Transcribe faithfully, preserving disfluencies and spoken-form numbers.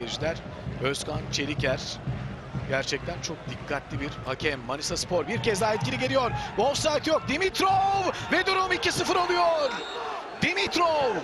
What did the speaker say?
Özkan Çeliker gerçekten çok dikkatli bir hakem. Manisa Spor bir kez daha etkili geliyor. Offside yok. Dimitrov ve durum iki sıfır oluyor. Dimitrov